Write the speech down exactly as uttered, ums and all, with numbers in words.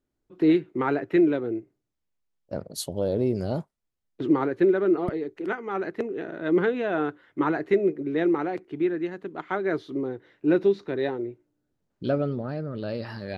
ايه معلقتين لبن. يعني صغيرين ها؟ معلقتين لبن اه إيه، لا معلقتين آه، ما هي معلقتين اللي هي المعلقه الكبيره دي هتبقى حاجه اسم- لا تذكر يعني. لبن معين ولا اي حاجة